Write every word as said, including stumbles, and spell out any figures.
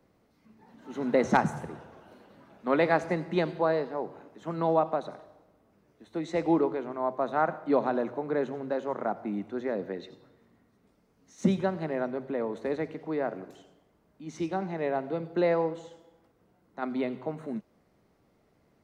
Eso es un desastre. No le gasten tiempo a esa hoja. Eso no va a pasar. Yo estoy seguro que eso no va a pasar y ojalá el Congreso hunda eso rapidito ese adefesio. Sigan generando empleo. Ustedes hay que cuidarlos. Y sigan generando empleos también con funciones.